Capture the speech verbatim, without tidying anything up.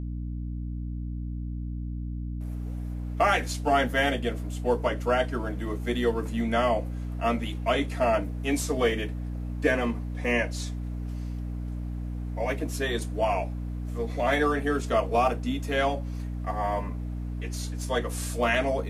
Hi, this is Brian Vanagan from Sport Bike Tracker. We're going to do a video review now on the Icon insulated denim pants. All I can say is wow. The liner in here has got a lot of detail. Um, it's, it's like a flannel.